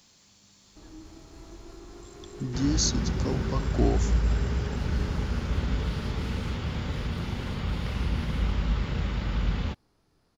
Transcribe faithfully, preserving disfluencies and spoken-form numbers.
десять колпаков